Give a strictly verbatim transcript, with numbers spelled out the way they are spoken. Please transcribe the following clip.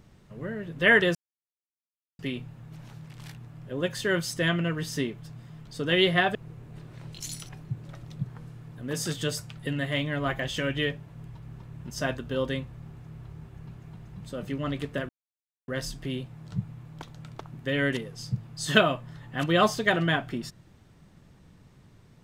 Where? There it is. B. Elixir of Stamina received. So there you have it. And this is just in the hangar like I showed you. Inside the building. So if you want to get that recipe, there it is. So, and we also got a map piece.